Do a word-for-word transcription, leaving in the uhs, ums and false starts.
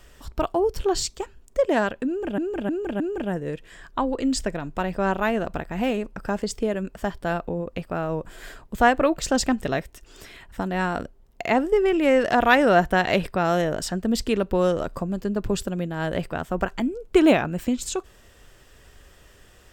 bara ótrúlega skemmtilegar umræður á Instagram, bara eitthvað að ræða, bara eitthvað, hei, hvað finnst þér um þetta og eitthvað og, og það er bara ógeðslega skemmtilegt. Þannig að ef þið viljið ræða þetta eitthvað eða senda mér skilaboð eða kommenta undir póstana mína eða eitthvað, þá bara endilega, mér finnst svo